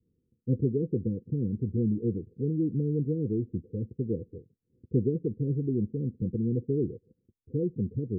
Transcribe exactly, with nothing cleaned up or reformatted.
at Progressive dot com to join the over twenty-eight million drivers who trust Progressive. Progressive Casualty Insurance Company and Affiliates. Price and coverage